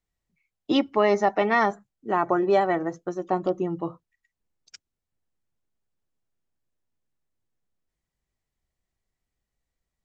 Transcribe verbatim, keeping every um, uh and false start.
Y pues apenas la volví a ver después de tanto tiempo.